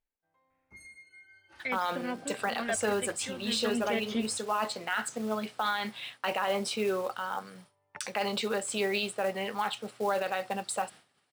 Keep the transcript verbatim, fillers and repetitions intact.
um, different episodes of T V shows that I used to watch, and that's been really fun. I got into um, I got into a series that I didn't watch before that I've been obsessed